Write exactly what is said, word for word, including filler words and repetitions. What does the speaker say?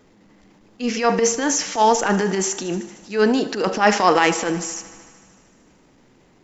If your business falls under this scheme, you will need to apply for a license.